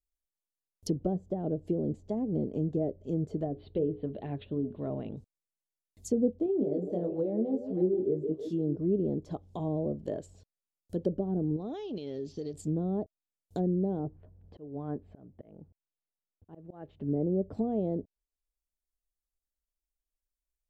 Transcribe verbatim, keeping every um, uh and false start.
to bust out of feeling stagnant and get into that space of actually growing. So the thing is that awareness really is the key ingredient to all of this. But the bottom line is that it's not enough to want something. I've watched many a client